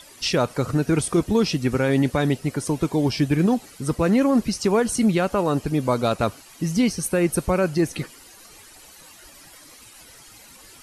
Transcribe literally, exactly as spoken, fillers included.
В Чатках на Тверской площади в районе памятника Салтыкову-Щедрину запланирован фестиваль «Семья талантами богата». Здесь состоится парад детских